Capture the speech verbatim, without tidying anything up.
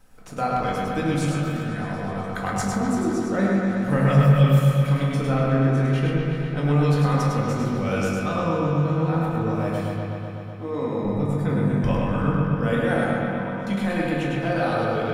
to that place. But then there's just, you know, consequences, right, of coming to that realization. And one of those consequences was, oh, no afterlife. Oh, that's kind of a bummer, right? Yeah. You kind of get your head out of it.